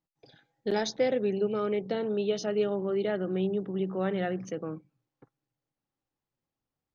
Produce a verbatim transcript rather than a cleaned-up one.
Laster, bilduma honetan mila esaldi egongo dira domeinu publikoan erabiltzeko.